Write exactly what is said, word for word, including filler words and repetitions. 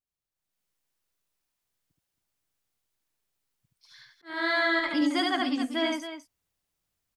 Ha, izle tabii izle.